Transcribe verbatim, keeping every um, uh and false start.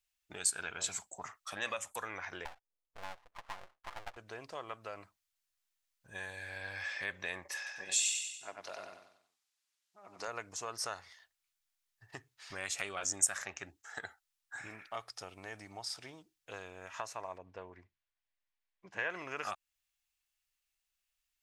نسأل يا باشا في الكورة، خلينا بقى في الكورة المحلية. تبدأ انت ولا ابدأ انا؟ آه، ابدأ انت. ماشي ابدأ انا. ابدأ لك بسؤال سهل. ماشي، ايوه عايزين نسخن كده. مين اكتر نادي مصري آه، حصل على الدوري؟ متهيألي من غير اختيار.